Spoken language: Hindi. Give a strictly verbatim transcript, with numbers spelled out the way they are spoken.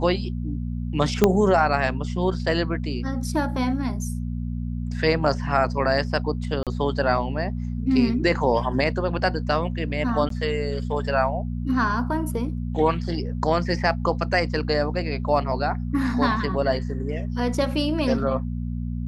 कोई मशहूर आ रहा है, मशहूर सेलिब्रिटी। अच्छा, फेमस। फेमस, हाँ, थोड़ा ऐसा कुछ सोच रहा हूँ मैं कि हम्म। देखो हम- मैं तुम्हें बता देता हूँ कि मैं कौन हाँ से सोच रहा हूँ। हाँ, कौन से? कौन सी कौन से से आपको पता ही चल गया होगा कि कौन होगा, कौन सी हाँ। बोला इसलिए। अच्छा, फीमेल चलो, है?